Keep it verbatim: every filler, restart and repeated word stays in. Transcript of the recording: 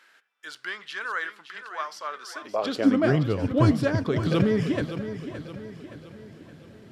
is being generated from people outside of the city. Just do the math. Well, exactly. Because I mean, again, I mean, again, I mean, again.